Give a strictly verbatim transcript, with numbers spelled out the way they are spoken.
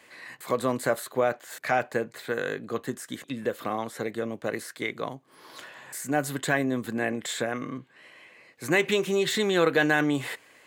wchodząca w skład katedr gotyckich Ile-de-France, regionu paryskiego, z nadzwyczajnym wnętrzem, z najpiękniejszymi organami